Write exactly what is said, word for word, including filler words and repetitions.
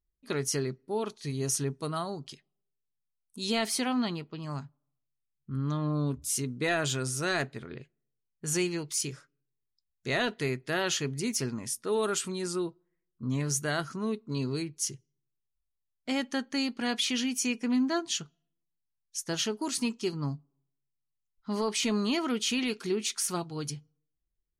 Микротелепорт, если по науке. Я все равно не поняла. Ну, тебя же заперли, заявил псих. Пятый этаж и бдительный сторож внизу. Не вздохнуть, не выйти. Это ты про общежитие и комендантшу? Старшекурсник кивнул. В общем, мне вручили ключ к свободе.